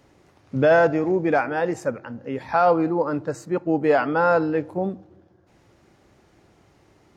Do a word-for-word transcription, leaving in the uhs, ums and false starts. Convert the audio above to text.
بادروا بالأعمال سبعا، أي حاولوا أن تسبقوا بأعمالكم